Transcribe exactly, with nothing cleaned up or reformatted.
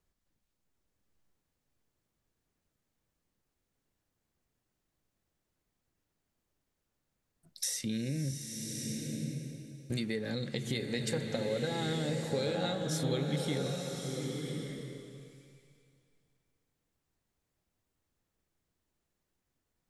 Sí, literal. Es que de hecho hasta ahora juega súper rígido.